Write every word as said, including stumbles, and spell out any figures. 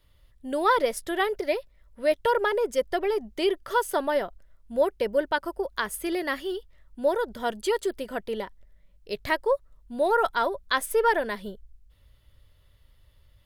ନୂଆ ରେଷ୍ଟୁରାଣ୍ଟରେ ୱେଟର୍‌ମାନେ ଯେତେବେଳେ ଦୀର୍ଘ ସମୟ ମୋ ଟେବୁଲ୍ ପାଖକୁ ଆସିଲେ ନାହିଁ, ମୋର ଧୈର୍ଯ୍ୟଚ୍ୟୁତି ଘଟିଲା। ଏଠାକୁ ମୋର ଆଉ ଆସିବାର ନାହିଁ।